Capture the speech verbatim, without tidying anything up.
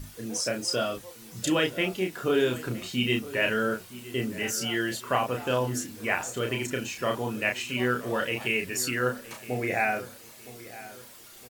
in the sense of, do I think it could have competed better in this year's crop of films? Yes. Do I think it's going to struggle next year, or aka this year, when we have